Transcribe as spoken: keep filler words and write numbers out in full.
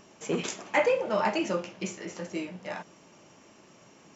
I think no I think it's okay it's it's the same ya